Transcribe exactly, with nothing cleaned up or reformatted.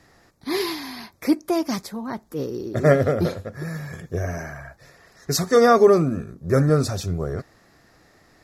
그때가 좋았대. 야, 석경이하고는 몇 년 사신 거예요?